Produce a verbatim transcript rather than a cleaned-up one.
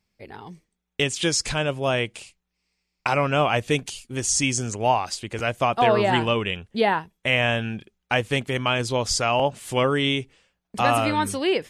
right now. It's just kind of like, I don't know. I think this season's lost because I thought they oh, were yeah. reloading. Yeah. And I think they might as well sell Fleury. Depends um, if he wants to leave.